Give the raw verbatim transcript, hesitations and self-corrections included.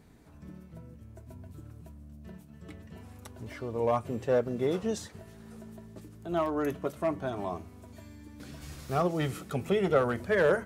Ensure the locking tab engages. And now we're ready to put the front panel on. Now that we've completed our repair,